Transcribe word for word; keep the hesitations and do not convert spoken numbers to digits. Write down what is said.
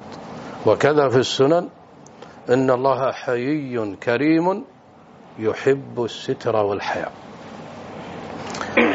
وكذا في السنن إن الله حيي كريم يحب الستر والحياء.